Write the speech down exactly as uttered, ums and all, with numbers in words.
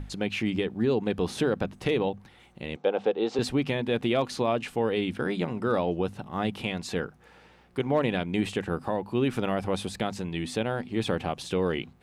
So make sure you get real maple syrup at the table. And a benefit is this weekend at the Elks Lodge for a very young girl with eye cancer. Good morning, I'm News Director Carl Cooley for the Northwest Wisconsin News Center. Here's our top story.